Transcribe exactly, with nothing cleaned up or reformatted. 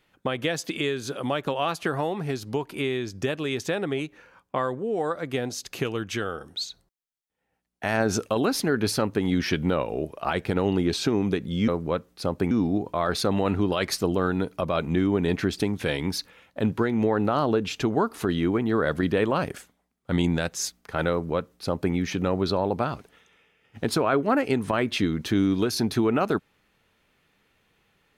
My guest is Michael Osterholm. His book is Deadliest Enemy, Our War Against Killer Germs. As a listener to Something You Should Know, I can only assume that you, what something you are someone who likes to learn about new and interesting things and bring more knowledge to work for you in your everyday life. I mean, that's kind of what Something You Should Know is all about. And so I want to invite you to listen to another